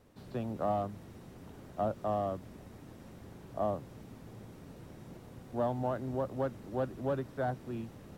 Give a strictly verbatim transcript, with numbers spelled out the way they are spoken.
uh, uh, uh, uh, well, Martin, what, what, what, what exactly